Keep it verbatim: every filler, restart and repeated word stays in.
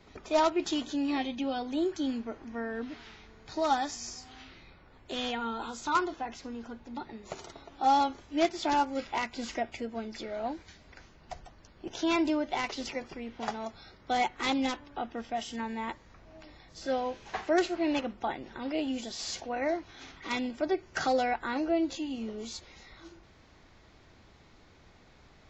Today I'll be teaching you how to do a linking verb plus a uh, sound effects when you click the buttons. Uh, we have to start off with ActionScript two point oh. You can do with ActionScript three point oh, but I'm not a professional on that. So first we're going to make a button. I'm going to use a square, and for the color I'm going to use